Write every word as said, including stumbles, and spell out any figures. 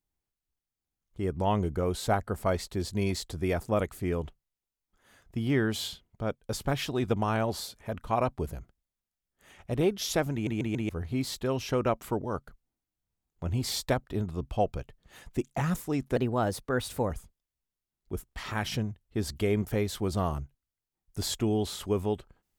He had long ago sacrificed his knees to the athletic field. The years, but especially the miles, had caught up with him. At age seventy, he still showed up for work. When he stepped into the pulpit, the athlete that he was burst forth. With passion, his game face was on. The stool swiveled,